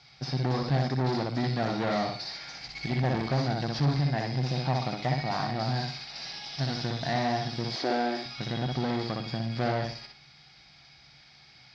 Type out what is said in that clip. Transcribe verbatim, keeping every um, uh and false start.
Sơ đồ theo cái đuôi là pin en giê thì chúng ta được có nền trong suốt thế này, chúng ta sẽ không cần cắt lại nữa ha. Nên trên A, trên C, trên W và trên V.